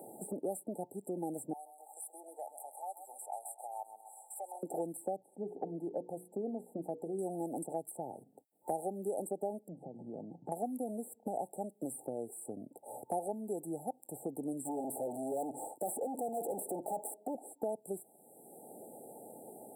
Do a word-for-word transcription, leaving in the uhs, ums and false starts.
ist im ersten Kapitel meines neuen Buches weniger um Verteidigungsaufgaben, sondern grundsätzlich um die epistemischen Verdrehungen unserer Zeit. Warum wir unser Denken verlieren, warum wir nicht mehr erkenntnisfähig sind, warum wir die haptische Dimension verlieren, das Internet uns den Kopf buchstäblich